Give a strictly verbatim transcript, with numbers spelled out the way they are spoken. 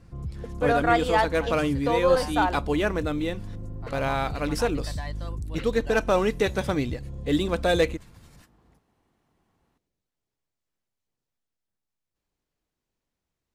Pero también yo suelo sacar para mis videos y apoyarme también para realizarlos. ¿Y tú qué esperas para unirte a esta familia? El link va a estar en la descripción.